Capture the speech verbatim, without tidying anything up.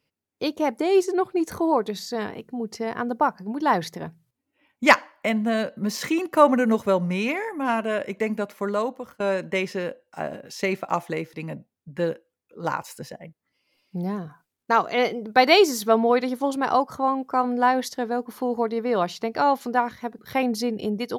Ik heb deze nog niet gehoord, dus uh, ik moet uh, aan de bak. Ik moet luisteren. Ja, en uh, misschien komen er nog wel meer, maar uh, ik denk dat voorlopig uh, deze uh, zeven afleveringen de laatste zijn. Ja, nou, en bij deze is het wel mooi dat je volgens mij ook gewoon kan luisteren welke volgorde je wil. Als je denkt, oh, vandaag heb ik geen zin in dit